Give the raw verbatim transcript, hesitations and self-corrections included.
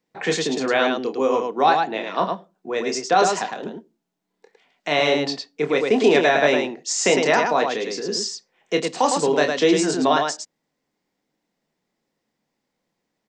Christians around the world right now where this does happen. And if we're thinking about being sent out by Jesus, it's possible that Jesus might